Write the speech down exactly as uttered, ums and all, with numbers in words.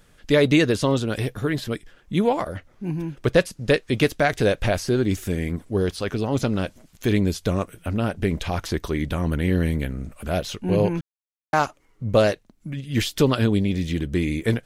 The idea that as long as I'm not hurting somebody, you are. Mm-hmm. But that's that. It gets back to that passivity thing where it's like, as long as I'm not fitting this, dom- I'm not being toxically domineering and that's, mm-hmm. well, yeah, but you're still not who we needed you to be. And